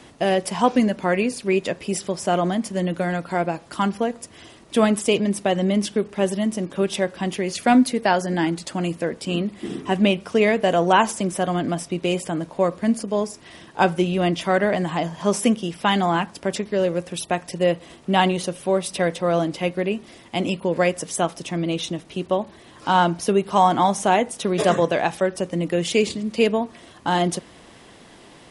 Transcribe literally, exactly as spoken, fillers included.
uh, to helping the parties reach a peaceful settlement to the Nagorno-Karabakh conflict. Joint statements by the Minsk Group presidents and co-chair countries from two thousand nine to twenty thirteen have made clear that a lasting settlement must be based on the core principles of the U N Charter and the Helsinki Final Act, particularly with respect to the non-use of force, territorial integrity, and equal rights of self-determination of people. Um, so we call on all sides to redouble their efforts at the negotiation table uh, and to